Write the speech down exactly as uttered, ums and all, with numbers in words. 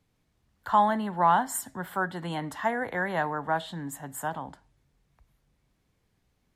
Colony Ross referred to the entire area where Russians had settled.